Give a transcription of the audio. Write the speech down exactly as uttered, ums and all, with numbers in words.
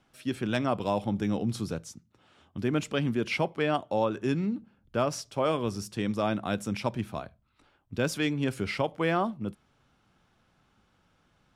viel, viel länger brauche, um Dinge umzusetzen. Und dementsprechend wird Shopware All-In das teurere System sein als in Shopify. Und deswegen hier für Shopware eine